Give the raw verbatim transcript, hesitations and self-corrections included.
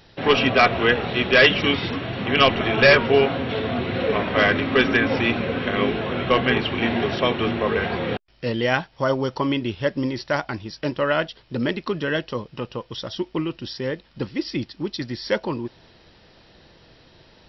Approach it that way. If there are issues even up to the level of uh, the presidency, uh, the government is willing to solve those problems. Earlier, while welcoming the head minister and his entourage, the medical director, Doctor Osasu Olotu, said the visit, which is the second